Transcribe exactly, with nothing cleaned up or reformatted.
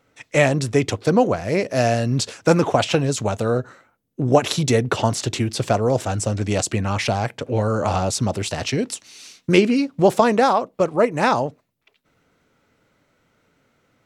And they took them away. And then the question is whether what he did constitutes a federal offense under the Espionage Act or uh, some other statutes. Maybe we'll find out. But right now,